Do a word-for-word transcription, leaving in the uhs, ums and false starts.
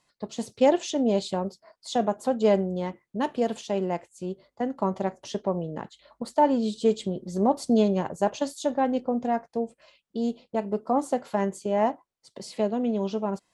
to przez pierwszy miesiąc trzeba codziennie na pierwszej lekcji ten kontrakt przypominać. Ustalić z dziećmi wzmocnienia za przestrzeganie kontraktów i jakby konsekwencje, świadomie nie używam